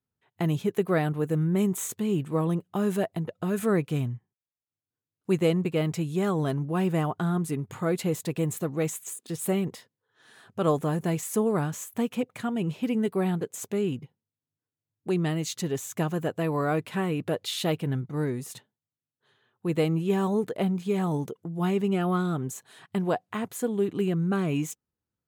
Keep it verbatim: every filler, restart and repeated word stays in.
and he hit the ground with immense speed, rolling over and over again. We then began to yell and wave our arms in protest against the rest's descent. But although they saw us, they kept coming, hitting the ground at speed. We managed to discover that they were okay, but shaken and bruised. We then yelled and yelled, waving our arms, and were absolutely amazed